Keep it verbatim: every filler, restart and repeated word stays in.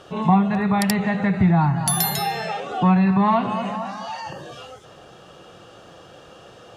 Boundary বাইরে চার চারটি রান। পরের বল